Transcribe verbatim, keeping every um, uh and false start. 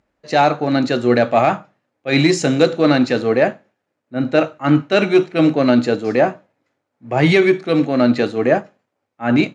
चार कोनांच्या जोड्या पहा. पहिली संगत कोनांच्या जोड्या, नंतर आंतरव्युत्क्रम कोनांच्या जोड्या, बाह्य व्युत्क्रम कोनांच्या जोड्या आणि